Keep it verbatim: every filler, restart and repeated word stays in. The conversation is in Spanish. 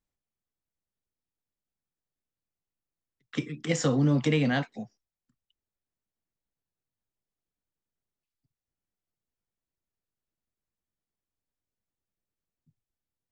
Que, que eso, uno quiere ganar, po.